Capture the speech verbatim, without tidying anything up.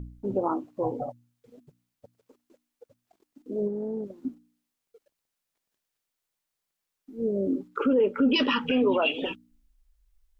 이게 많고. 음, 음, 그래. 그게 바뀐 것 같아.